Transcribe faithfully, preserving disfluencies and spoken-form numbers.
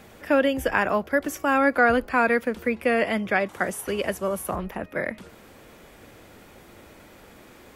Coatings add all-purpose flour, garlic powder, paprika, and dried parsley, as well as salt and pepper.